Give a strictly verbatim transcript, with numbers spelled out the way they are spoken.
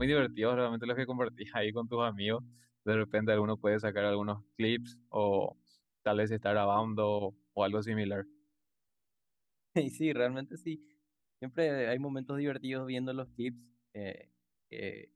muy divertidos realmente los que compartís ahí con tus amigos. De repente alguno puede sacar algunos clips o tal vez estar grabando o algo similar. Y sí, realmente sí. Siempre hay momentos divertidos viendo los clips. eh, que